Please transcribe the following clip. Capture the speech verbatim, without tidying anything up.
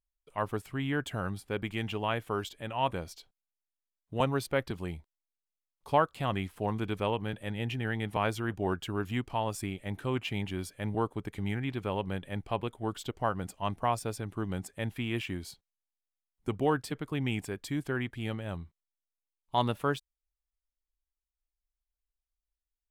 are for three-year terms that begin July first and August first, respectively. Clark County formed the Development and Engineering Advisory Board to review policy and code changes and work with the Community Development and Public Works Departments on process improvements and fee issues. The board typically meets at two thirty p m On the first